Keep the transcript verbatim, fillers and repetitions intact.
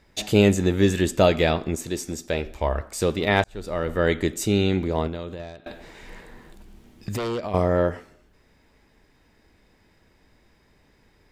cans in the visitors' dugout in Citizens Bank Park. So the Astros are a very good team. We all know that. They are